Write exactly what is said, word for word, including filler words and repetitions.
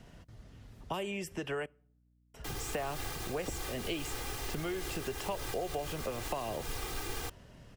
I use the direct south, west and east to move to the top or bottom of a file.